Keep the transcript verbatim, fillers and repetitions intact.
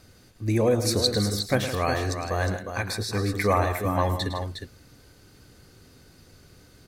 The oil system is pressurized by an accessory drive mounted.